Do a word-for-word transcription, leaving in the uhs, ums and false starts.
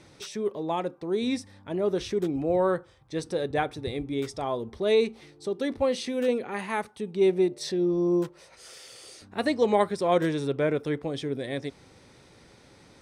shoot a lot of threes. I know they're shooting more just to adapt to the N B A style of play. So three-point shooting, I have to give it to, I think LaMarcus Aldridge is a better three-point shooter than Anthony.